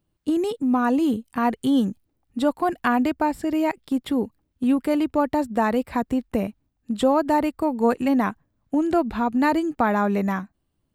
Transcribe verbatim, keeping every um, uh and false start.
ᱤᱧᱤᱡ ᱢᱟᱹᱞᱤ ᱟᱨ ᱤᱧ ᱡᱚᱠᱷᱚᱱ ᱟᱰᱮᱯᱟᱥᱮ ᱨᱮᱭᱟᱜ ᱠᱤᱪᱷᱩ ᱤᱭᱩᱠᱮᱞᱤᱯᱴᱟᱥ ᱫᱟᱨᱮ ᱠᱷᱟᱹᱛᱤᱨᱛᱮ ᱡᱚ ᱫᱟᱨᱮ ᱠᱚ ᱜᱚᱡ ᱞᱮᱱᱟ ᱩᱱᱫᱚ ᱵᱷᱟᱵᱽᱱᱟ ᱨᱮᱧ ᱯᱟᱲᱟᱣ ᱞᱮᱱᱟ ᱾